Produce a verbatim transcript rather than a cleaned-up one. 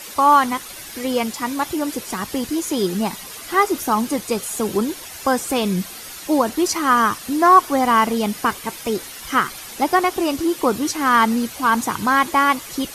ก็นักเรียนชั้นมัธยมศึกษาปีที่สี่เนี่ย ห้าสิบสองจุดเจ็ดศูนย์เปอร์เซ็นต์ กวดวิชานอกเวลาเรียนปกติค่ะและก็นักเรียนที่กวดวิชามีความสามารถด้านคิด